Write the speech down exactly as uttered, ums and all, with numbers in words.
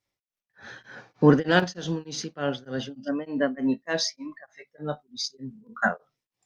Ordenances municipals de l'Ajuntament de Benicàssim que afecten la policia local.